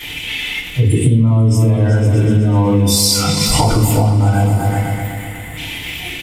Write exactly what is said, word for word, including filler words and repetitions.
The email is there, the email is proper format.